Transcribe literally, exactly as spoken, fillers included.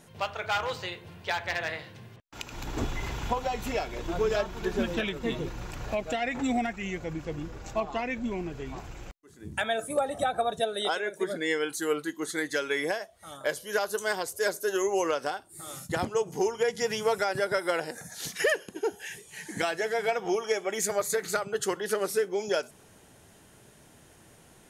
पत्रकारों से क्या कह रहे हैं। हो गया इसी आ गए चलिए, औपचारिक भी होना चाहिए, कभी कभी औपचारिक भी होना चाहिए। एमएलसी वाली क्या खबर चल रही है? अरे कुछ नहीं, एमएलसी वाली कुछ नहीं चल रही है। हाँ। एसपी साहब से मैं हंसते हंसते जरूर बोल रहा था। हाँ। कि हम लोग भूल गए कि रीवा गांजा का गढ़ है। गांजा का गढ़ भूल गए, बड़ी समस्या के सामने छोटी समस्या घूम जाती।